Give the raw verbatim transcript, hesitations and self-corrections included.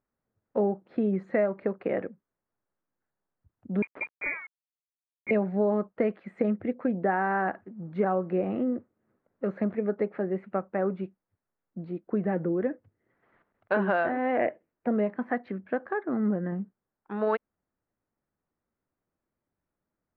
ou que isso é o que eu quero. Do... Eu vou ter que sempre cuidar de alguém, eu sempre vou ter que fazer esse papel de, de cuidadora. Uhum. Isso é, também é cansativo pra caramba, né? Muito.